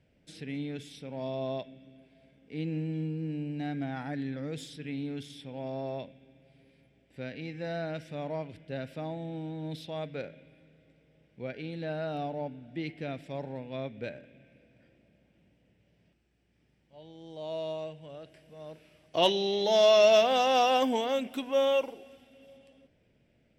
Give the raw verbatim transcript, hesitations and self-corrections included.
يسرا إن مع العسر يسرا فإذا فرغت فانصب وإلى ربك فارغب. الله أكبر الله أكبر.